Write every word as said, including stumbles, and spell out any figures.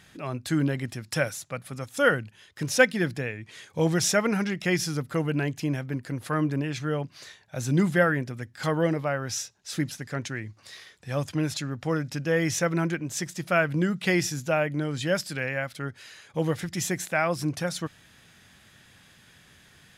on two negative tests. But for the third consecutive day, over seven hundred cases of COVID nineteen have been confirmed in Israel as a new variant of the coronavirus sweeps the country. The health ministry reported today seven hundred sixty-five new cases diagnosed yesterday after over fifty-six thousand tests were